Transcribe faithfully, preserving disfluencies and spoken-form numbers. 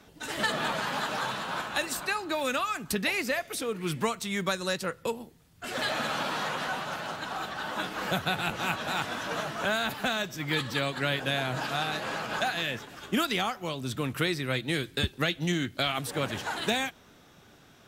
And it's still going on. Today's episode was brought to you by the letter O. That's a good joke right there. Uh, that is. You know, the art world is going crazy right now. Uh, right now. Uh, I'm Scottish. There.